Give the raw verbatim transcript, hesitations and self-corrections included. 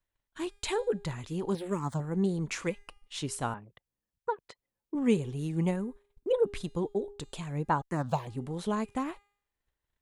"I told Daddy it was rather a mean trick," she sighed. "But really, you know, new people ought to carry about their valuables like that."